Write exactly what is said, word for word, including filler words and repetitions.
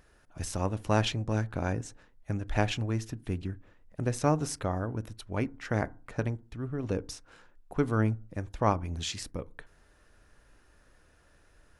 I saw the flashing black eyes and the passion-wasted figure, and I saw the scar with its white track cutting through her lips, quivering and throbbing as she spoke.